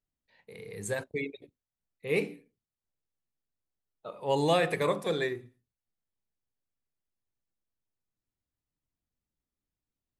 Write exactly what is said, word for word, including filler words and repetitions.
إيه، ذا قيمة. ايه؟ والله انت جربت ولا ايه؟